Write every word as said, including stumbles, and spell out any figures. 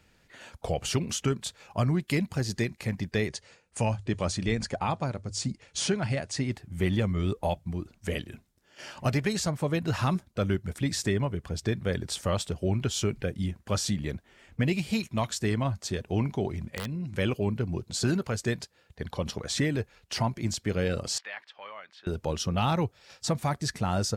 Korruptionsdømt og nu igen præsidentkandidat for det brasilianske Arbejderparti, synger her til et vælgermøde op mod valget. Og det blev som forventet ham, der løb med flest stemmer ved præsidentvalgets første runde søndag i Brasilien. Men ikke helt nok stemmer til at undgå en anden valgrunde mod den siddende præsident, den kontroversielle, Trump-inspirerede og stærkt højreorienterede Bolsonaro, som faktisk klarede sig